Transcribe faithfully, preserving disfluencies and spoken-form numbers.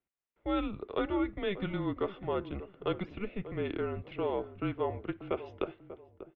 Well, I roig mé go luúach gach maidin agus rithigh mé ar an trá roimh an bricfeasta.